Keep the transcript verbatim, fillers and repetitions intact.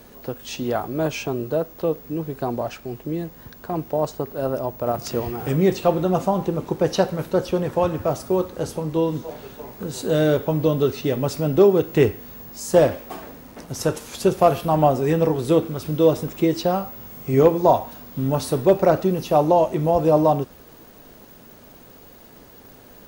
të këqija me shëndet, nuk i kam bashkëpunë të mirë, kam pasët edhe operacione. E mirë, që ka përdo me thonë ti me kupe qetë me këto që një falë një pas kohët, e së pëmdonë do të këqija. Mësë me ndove ti se se të farësh namazet, jenë rrugë zotë, mësë me ndove asë një të keqa, jo vëlla, mësë bë për aty në që Allah, i madhi Allah